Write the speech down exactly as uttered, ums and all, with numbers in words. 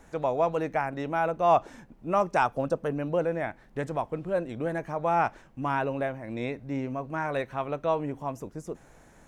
จะบอกว่าบริการดีมากแล้วก็นอกจากผมจะเป็นเมมเบอร์แล้วเนี่ยเดี๋ยวจะบอกเพื่อนๆอีกด้วยนะครับว่ามาโรงแรมแห่งนี้ดีมากๆเลยครับแล้วก็มีความสุขที่สุด